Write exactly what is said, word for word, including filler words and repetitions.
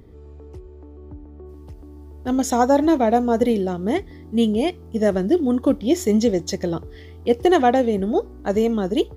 நம்ம சாதாரண வடை மாதிரி இல்லாமல் நீங்கள் இதை வந்து முன்கூட்டியே செஞ்சு வச்சுக்கலாம். எத்தனை வடை வேணுமோ அதே மாதிரி